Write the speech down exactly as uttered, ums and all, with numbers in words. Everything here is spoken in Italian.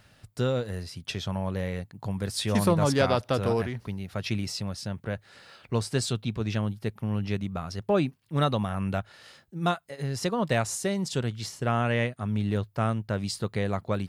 eh, sì, ci sono le conversioni, ci sono gli SCART, adattatori, eh, quindi facilissimo, è sempre lo stesso tipo, diciamo, di tecnologia di base. Poi una domanda, ma eh, secondo te ha senso registrare a mille ottanta visto che la qualità